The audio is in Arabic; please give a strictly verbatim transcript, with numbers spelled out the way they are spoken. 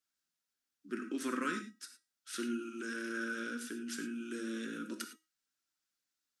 بالاوفر رايت في ال في ال في المنطقه